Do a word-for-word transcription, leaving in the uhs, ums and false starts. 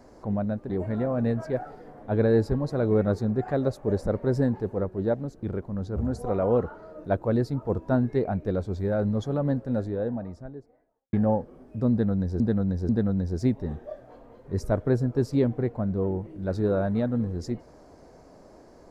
Comandante Eugenia Valencia, agradecemos a la Gobernación de Caldas por estar presente, por apoyarnos y reconocer nuestra labor, la cual es importante ante la sociedad, no solamente en la ciudad de Manizales, sino donde nos necesiten, donde nos, donde nos necesiten. Estar presente siempre cuando la ciudadanía nos necesite.